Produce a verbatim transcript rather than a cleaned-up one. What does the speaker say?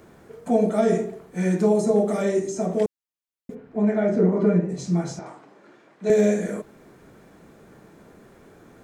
今回、えー、同窓会サポートお願いすることにしました。で